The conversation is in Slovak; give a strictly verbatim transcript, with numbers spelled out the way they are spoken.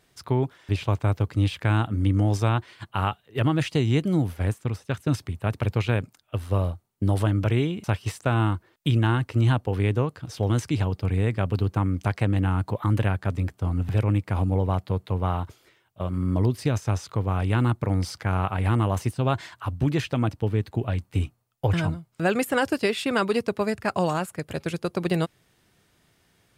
vyšla táto knižka Mimóza. A ja mám ešte jednu vec, ktorú sa ťa chcem spýtať, pretože v novembri sa chystá iná kniha poviedok slovenských autoriek a budú tam také mená ako Andrea Caddington, Veronika Homolová-Totová, um, Lucia Sasková, Jana Pronská a Jana Lasicová a budeš tam mať poviedku aj ty. O čom? Áno. Veľmi sa na to teším a bude to poviedka o láske, pretože toto bude no...